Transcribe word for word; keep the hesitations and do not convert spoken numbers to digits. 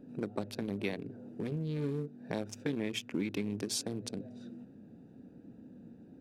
the button again when you have finished reading this sentence.